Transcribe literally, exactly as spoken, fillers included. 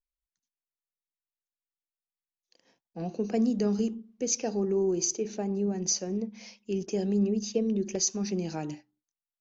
En compagnie d'Henri Pescarolo et Stefan Johansson, il termine huitième du classement général.